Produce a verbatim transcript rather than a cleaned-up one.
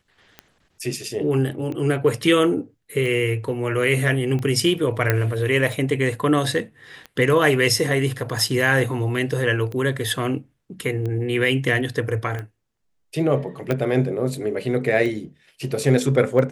Sí, sí, sí. una, un- una cuestión eh, como lo es en un principio o para la mayoría de la gente que desconoce, pero hay veces hay discapacidades o momentos de la locura que son que ni veinte años te preparan. Sí, no, po- completamente, ¿no? Me imagino que hay situaciones súper fuertes